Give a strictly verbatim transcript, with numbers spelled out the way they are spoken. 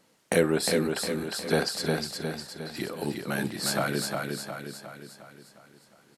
Everything was destined. The old man decided.